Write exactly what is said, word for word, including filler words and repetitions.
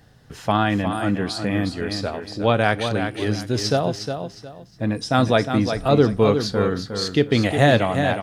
define and understand yourself. What actually is the self? And it sounds like these other books are skipping ahead on that.